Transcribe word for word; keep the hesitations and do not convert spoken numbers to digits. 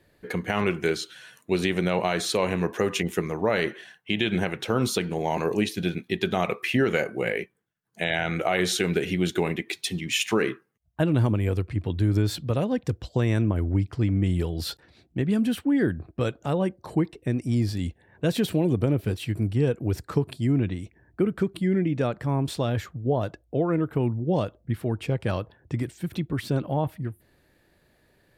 compounded this was, even though I saw him approaching from the right, he didn't have a turn signal on, or at least it didn't, it did not appear that way. And I assumed that he was going to continue straight. I don't know how many other people do this, but I like to plan my weekly meals. Maybe I'm just weird, but I like quick and easy. That's just one of the benefits you can get with CookUnity. Go to cookunity.com slash what or enter code what before checkout to get fifty percent off your